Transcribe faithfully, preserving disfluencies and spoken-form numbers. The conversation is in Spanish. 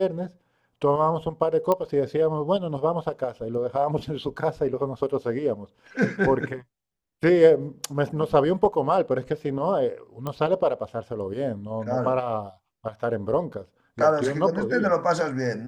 viernes, tomábamos un par de copas y decíamos, bueno, nos vamos a casa y lo dejábamos en su casa y luego nosotros seguíamos. Porque sí, eh, me- nos sabía un poco mal, pero es que si no, eh, uno sale para pasárselo bien, no, no Claro, para, para estar en broncas. Y el claro, es tío que no con este te podía. lo pasas bien.